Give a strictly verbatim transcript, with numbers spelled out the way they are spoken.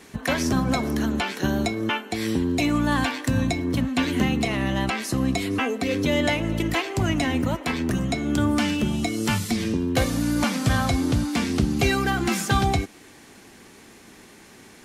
Có sao lòng thầm thờ yêu là cưới chân dưới hai nhà làm xuôi, ngủ bia chơi lén chín tháng mười ngày có cuộc cưng nuôi. Tình mặn nồng yêu đậm sâu.